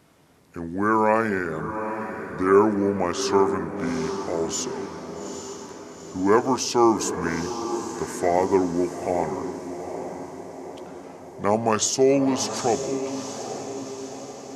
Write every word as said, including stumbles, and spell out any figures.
And where I am, there will my servant be also. Whoever serves me, the Father will honor. Now my soul is troubled.